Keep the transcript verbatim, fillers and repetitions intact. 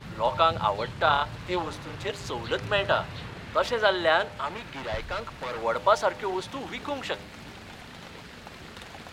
लोकांक आवडटा ते वस्तूंचेर सवलत मेळटा, तशें जाल्ल्यान आमी गिरायकांक परवडपा सारक्यो वस्तू विकूंक शकतात.